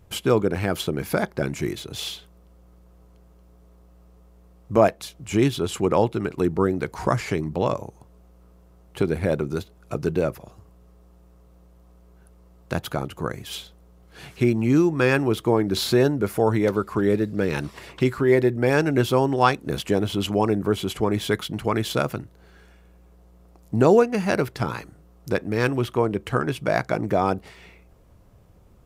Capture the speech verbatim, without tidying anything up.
still going to have some effect on Jesus. But Jesus would ultimately bring the crushing blow to the head of the, of the devil. That's God's grace. He knew man was going to sin before he ever created man. He created man in his own likeness, Genesis one in verses twenty-six and twenty-seven. Knowing ahead of time that man was going to turn his back on God,